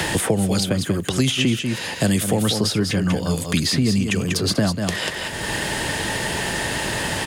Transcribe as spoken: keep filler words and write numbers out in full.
a former West Vancouver police chief, and a former Solicitor General of B C, and he joins us now.